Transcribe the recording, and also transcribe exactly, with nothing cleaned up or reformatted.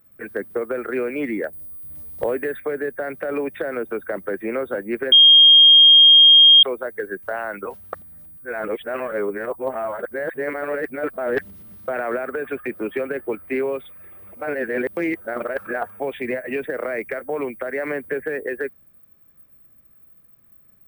el sector del río Iniria. Hoy, después de tanta lucha, nuestros campesinos allí frente a la cosa que se está dando, la noche nos reunimos con Javier de Manuel Nalpávez para hablar de sustitución de cultivos, vale, de y la, la posibilidad de ellos erradicar voluntariamente ese, ese